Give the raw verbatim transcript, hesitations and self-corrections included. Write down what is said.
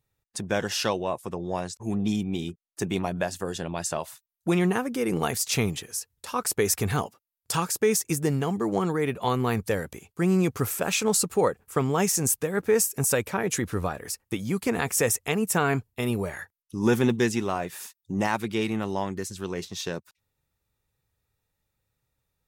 to better show up for the ones who need me to be my best version of myself. When you're navigating life's changes, Talkspace can help. Talkspace is the number one rated online therapy, bringing you professional support from licensed therapists and psychiatry providers that you can access anytime, anywhere. Living a busy life, navigating a long-distance relationship.